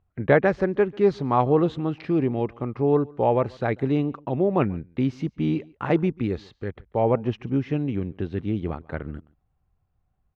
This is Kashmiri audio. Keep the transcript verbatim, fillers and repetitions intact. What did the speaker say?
ڈیٹا سینٹر کِس ماحولَس منٛز چھُ ریموٹ کنٹرول پاور سائیکلنگ عموٗمَن T C P I B P یَس پٮ۪ٹھ پاور ڈسٹریبیوشن یونٹہِ ذٔریعہٕ یِوان کرنہٕ۔